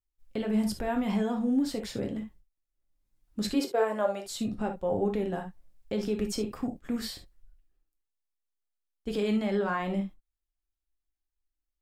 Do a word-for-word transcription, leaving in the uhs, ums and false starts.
Eller vil han spørge, om jeg hader homoseksuelle? Måske spørger han om mit syn på abort eller L G B T Q plus. Det kan ende alle vegne.